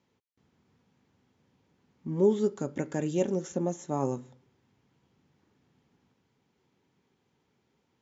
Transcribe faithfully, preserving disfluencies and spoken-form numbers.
музыка про карьерных самосвалов